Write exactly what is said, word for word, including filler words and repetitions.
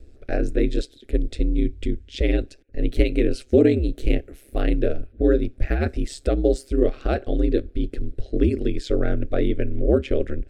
as they just continue to chant. And he can't get his footing. He can't find a worthy path. He stumbles through a hut only to be completely surrounded by even more children.